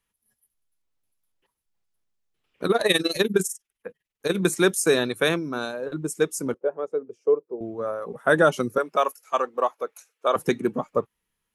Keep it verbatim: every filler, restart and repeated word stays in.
لا يعني البس البس لبس يعني فاهم، آه، البس لبس مرتاح مثلا بالشورت و- وحاجه عشان فاهم تعرف تتحرك براحتك، تعرف تجري براحتك.